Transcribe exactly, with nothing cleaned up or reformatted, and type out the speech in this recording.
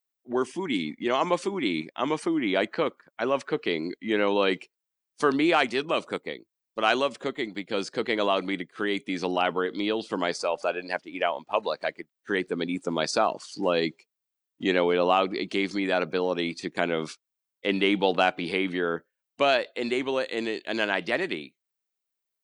we're foodie. You know, I'm a foodie. I'm a foodie. I cook. I love cooking. You know, like for me, I did love cooking, but I loved cooking because cooking allowed me to create these elaborate meals for myself that I didn't have to eat out in public. I could create them and eat them myself. Like, you know, it allowed, it gave me that ability to kind of enable that behavior, but enable it in, in an identity.